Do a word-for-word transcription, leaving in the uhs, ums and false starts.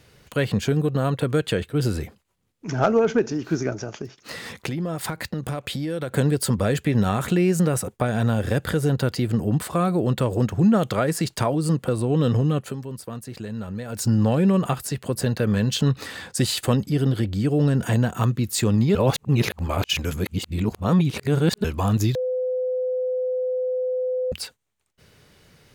Sprechen. Schönen guten Abend, Herr Böttcher, ich grüße Sie. Hallo Herr Schmidt, ich grüße ganz herzlich. Klimafaktenpapier, da können wir zum Beispiel nachlesen, dass bei einer repräsentativen Umfrage unter rund hundertdreißigtausend Personen in hundertfünfundzwanzig Ländern mehr als neunundachtzig Prozent der Menschen sich von ihren Regierungen eine ambitionierte waren sie